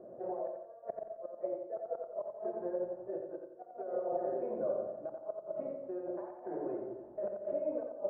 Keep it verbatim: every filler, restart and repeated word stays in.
This is the scepter of your kingdom. Now, teach this accurately. And the kingdom of